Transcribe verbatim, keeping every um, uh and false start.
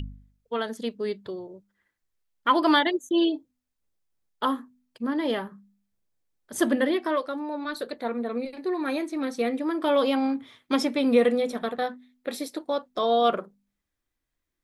Kepulauan Seribu itu. Aku kemarin sih, ah gimana ya? Sebenarnya kalau kamu mau masuk ke dalam-dalamnya itu lumayan sih Mas Yan. Cuman kalau yang masih pinggirnya Jakarta Persis itu kotor.